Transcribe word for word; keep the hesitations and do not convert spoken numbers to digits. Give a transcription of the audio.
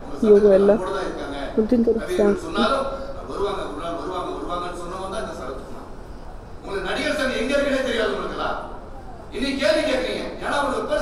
இவங்க எல்லாம் நடிகர் சங்கம் எங்க இருக்குன்னே தெரியாது.